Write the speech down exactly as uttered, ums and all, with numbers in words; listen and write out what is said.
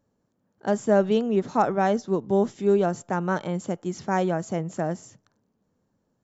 a serving with hot rice would both fill your stomach and satisfy your senses